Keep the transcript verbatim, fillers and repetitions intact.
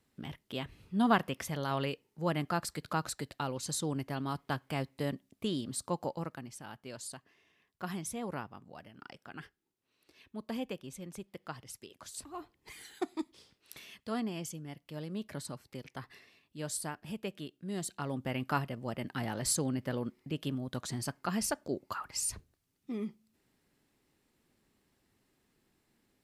merkkiä. Novartiksella oli vuoden kaksituhattakaksikymmentä alussa suunnitelma ottaa käyttöön Teams koko organisaatiossa kahden seuraavan vuoden aikana. Mutta he teki sen sitten kahdessa viikossa. Oho. Toinen esimerkki oli Microsoftilta, jossa he teki myös alun perin kahden vuoden ajalle suunnitelun digimuutoksensa kahdessa kuukaudessa. Hmm.